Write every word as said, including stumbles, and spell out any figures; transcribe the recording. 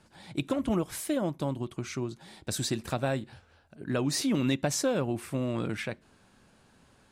Et quand on leur fait entendre autre chose, parce que c'est le travail, là aussi on est passeur au fond, chaque